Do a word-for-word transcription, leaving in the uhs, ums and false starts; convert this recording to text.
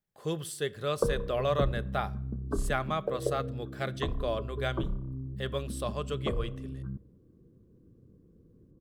ଖୁବ୍ ଶୀଘ୍ର ସେ ଦଳର ନେତା ଶ୍ୟାମାପ୍ରସାଦ ମୁଖାର୍ଜୀଙ୍କ ଅନୁଗାମୀ ଏବଂ ସହଯୋଗୀ ହୋଇଥିଲେ ।